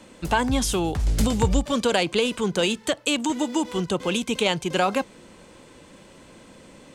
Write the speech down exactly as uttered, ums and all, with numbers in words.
Campagna su w w w punto rai play punto it e w w w punto politiche antidroga